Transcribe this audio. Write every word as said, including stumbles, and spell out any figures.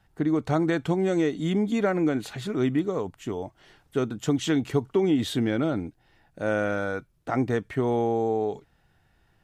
그리고 당 대통령의 임기라는 건 사실 의미가 없죠. 저 정치적인 격동이 있으면은 에, 당 대표